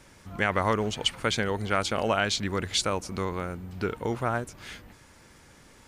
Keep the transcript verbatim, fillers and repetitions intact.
Ja, wij houden ons als professionele organisatie aan alle eisen die worden gesteld door uh, de overheid.